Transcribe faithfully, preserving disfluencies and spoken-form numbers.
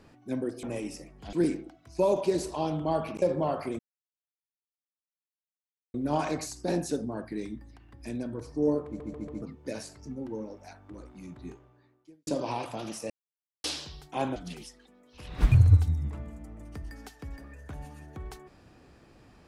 Number three, amazing. Three, focus on marketing. Marketing, not expensive marketing. And number four, be the best in the world at what you do. Give yourself a high five and say, I'm amazing.